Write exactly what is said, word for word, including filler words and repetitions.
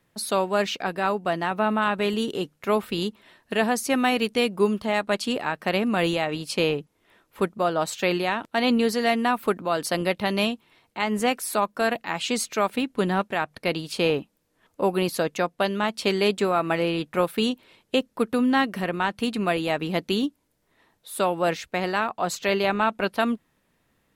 સો વર્ષ અગાઉ બનાવવામાં આવેલી એક ટ્રોફી રહસ્યમય રીતે ગુમ થયા પછી આખરે મળી આવી છે. ફૂટબોલ ઓસ્ટ્રેલિયા અને ન્યૂઝીલેન્ડના ફૂટબોલ સંગઠને એન્ઝેક સોકર એશિસ ટ્રોફી પુનઃ પ્રાપ્ત કરી છે. ઓગણીસો ચોપનમાં છેલ્લે જોવા મળેલી ટ્રોફી એક કુટુંબના ઘરમાંથી જ મળી આવી હતી. સો વર્ષ પહેલા ઓસ્ટ્રેલિયામાં પ્રથમ